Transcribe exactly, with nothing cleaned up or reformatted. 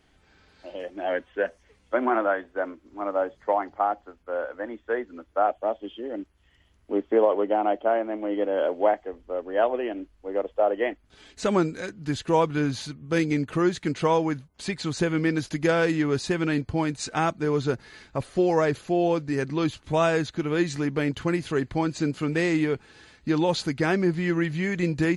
Yeah, no, it's, uh, it's been one of those um, one of those trying parts of, uh, of any season, the start for us this year, and we feel like we're going okay, and then we get a, a whack of uh, reality, and we've got to start again. Someone uh, described it as being in cruise control with six or seven minutes to go. You were seventeen points up. There was a, a four A forward. You had loose players. Could have easily been twenty-three points, and from there you you lost the game. Have you reviewed in detail